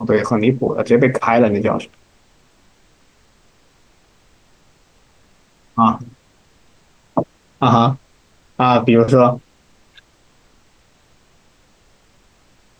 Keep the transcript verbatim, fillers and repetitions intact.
对，很离谱的，直接被开了，那叫是啊啊哈啊，比如说